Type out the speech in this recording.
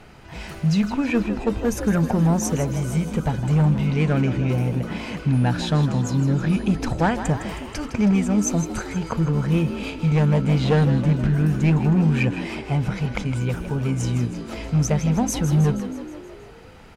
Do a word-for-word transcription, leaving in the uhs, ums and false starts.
Du coup, je vous propose que l'on commence la visite par déambuler dans les ruelles. Nous marchons dans une rue étroite. Toutes les maisons sont très colorées. Il y en a des jaunes, des bleus, des rouges. Un vrai plaisir pour les yeux. Nous arrivons sur une